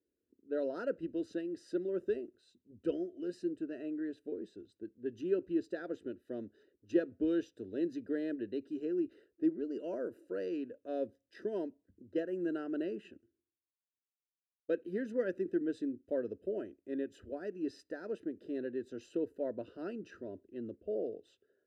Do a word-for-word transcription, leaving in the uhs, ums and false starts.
there are a lot of people saying similar things. Don't listen to the angriest voices. The, the G O P establishment, from Jeb Bush to Lindsey Graham to Nikki Haley, they really are afraid of Trump getting the nomination. But here's where I think they're missing part of the point, and it's why the establishment candidates are so far behind Trump in the polls.